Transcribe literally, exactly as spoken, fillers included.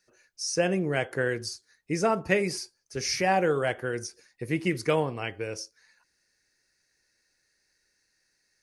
setting records. He's on pace to shatter records if he keeps going like this.